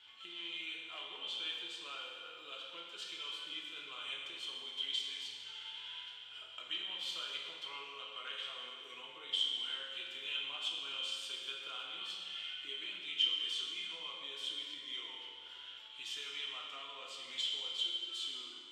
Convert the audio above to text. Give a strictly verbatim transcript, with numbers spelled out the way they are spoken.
Y algunas veces la, las cuentas que nos dicen la gente son muy tristes. Habíamos uh, encontrado una pareja, un hombre y su mujer, que tenían más o menos setenta años y habían dicho que su hijo había suicidiado y se había matado a sí mismo en su, su